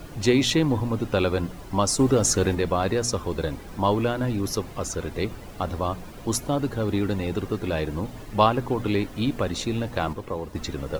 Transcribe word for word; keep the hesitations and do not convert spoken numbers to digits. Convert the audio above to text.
ജെയ്ഷെ മുഹമ്മദ് തലവൻ മസൂദ് അസ്ഹറിന്റെ ഭാര്യ സഹോദരൻ മൗലാന യൂസഫ് അസ്ഹറിന്റെ അഥവാ ഉസ്താദ് ഖൗരിയുടെ നേതൃത്വത്തിലായിരുന്നു ബാലക്കോട്ടിലെ ഈ പരിശീലന ക്യാമ്പ് പ്രവർത്തിച്ചിരുന്നത്.